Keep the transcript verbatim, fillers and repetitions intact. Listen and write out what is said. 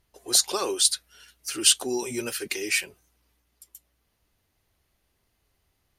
was closed through school unification.